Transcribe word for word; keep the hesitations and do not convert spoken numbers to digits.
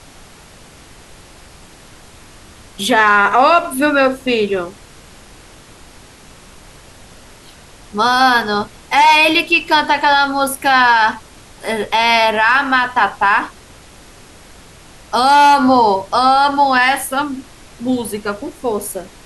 Já, óbvio, meu filho. Mano, é ele que canta aquela música é, é, Ramatatá. Amo, amo essa música com força.